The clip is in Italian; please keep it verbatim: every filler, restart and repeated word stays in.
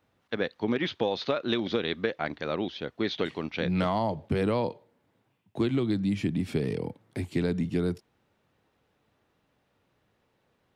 E beh, come risposta le userebbe anche la Russia, questo è il concetto. No, però quello che dice Di Feo è che la dichiarazione